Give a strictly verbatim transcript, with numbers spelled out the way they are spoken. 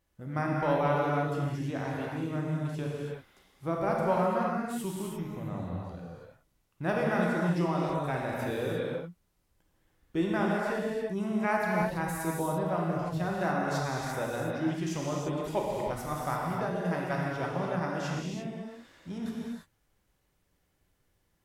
من باور دارم که اینجوری عقیده من اینه که و بعد واقعا من سکوت میکنم. نه به معنی که این جمله غلطه، به این معنی که اینقدر متعصبانه و محکم درش حرف زدن جوری که شما بگید خب پس من فهمیدم این حقیقت جهان همه چیزیه، این